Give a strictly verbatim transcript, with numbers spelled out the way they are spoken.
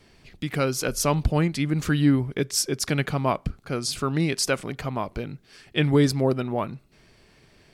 because at some point, even for you, it's it's going to come up. Because for me, it's definitely come up in, in ways more than one.